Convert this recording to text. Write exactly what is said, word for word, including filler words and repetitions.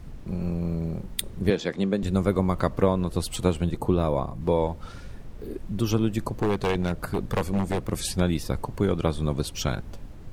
wiesz, jak nie będzie nowego Maca Pro, no to sprzedaż będzie kulała, bo dużo ludzi kupuje to jednak, mówię o profesjonalistach, kupuje od razu nowy sprzęt.